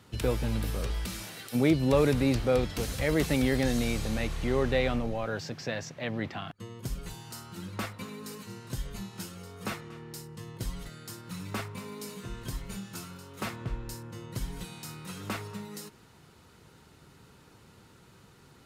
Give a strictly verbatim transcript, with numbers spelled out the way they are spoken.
built into the boat. And we've loaded these boats with everything you're going to need to make your day on the water a success every time.